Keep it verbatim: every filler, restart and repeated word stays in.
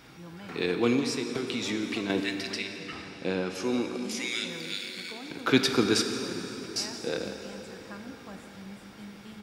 Uh, when we say Turkey's European identity, uh, from, from a critical discipline, uh,